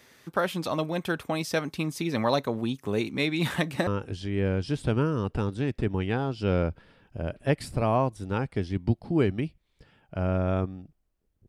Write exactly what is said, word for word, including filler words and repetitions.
Impressions on the winter twenty seventeen season. We're like a week late, maybe, I guess. J'ai euh, justement entendu un témoignage euh, euh, extraordinaire que j'ai beaucoup aimé. Euh,